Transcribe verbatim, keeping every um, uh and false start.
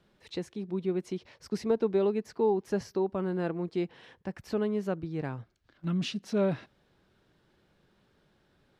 v Českých Budějovicích. Zkusíme tu biologickou cestu, pane Nermuti, tak co na ně zabírá? Na mšice